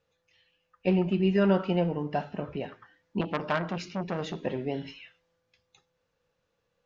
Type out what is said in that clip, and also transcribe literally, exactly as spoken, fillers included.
El individuo no tiene voluntad propia, ni por tanto instinto de supervivencia.